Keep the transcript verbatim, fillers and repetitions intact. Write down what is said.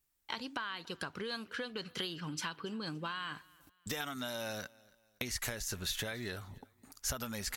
อธิบายเกี่ยวกับเรื่องเครื่องดนตรีของชาวพื้นเมืองว่า Down on the east coast of Australia, southern east